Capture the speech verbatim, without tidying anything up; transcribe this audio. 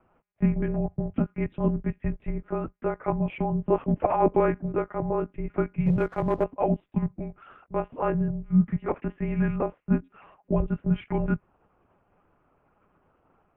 zehn Minuten, das geht schon ein bisschen tiefer, da kann man schon Sachen verarbeiten, da kann man tiefer gehen, da kann man was ausdrücken, was einen wirklich auf der Seele lastet, und es ist eine Stunde